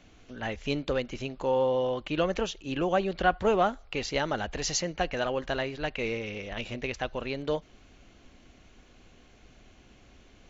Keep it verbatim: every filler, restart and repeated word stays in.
la de ciento veinticinco kilómetros, y luego hay otra prueba que se llama la trescientos sesenta, que da la vuelta a la isla, que hay gente que está corriendo